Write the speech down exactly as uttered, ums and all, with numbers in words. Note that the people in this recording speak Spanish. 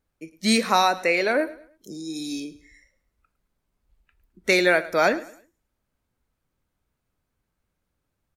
Jihad Taylor y Taylor actual.